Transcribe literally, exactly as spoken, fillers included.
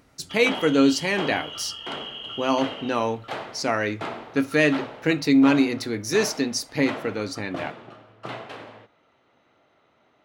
paid for those handouts. Well, no, sorry. The Fed printing money into existence paid for those handouts.